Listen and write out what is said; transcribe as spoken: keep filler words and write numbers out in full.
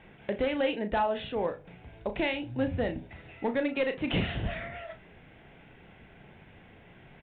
A day late and a dollar short. Okay, listen, we're going to get it together.